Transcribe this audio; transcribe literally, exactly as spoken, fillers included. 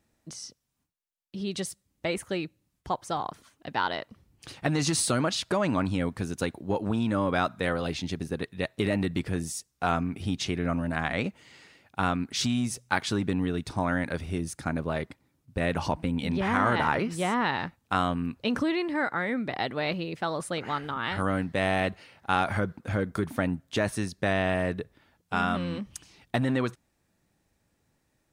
he just basically pops off about it. And there's just so much going on here because it's like what we know about their relationship is that it, it ended because um, he cheated on Renee. Um, she's actually been really tolerant of his kind of like bed hopping in yeah, paradise. Yeah. Um, Including her own bed where he fell asleep one night. Her own bed, uh, her her good friend Jess's bed. Um, mm-hmm. And then there was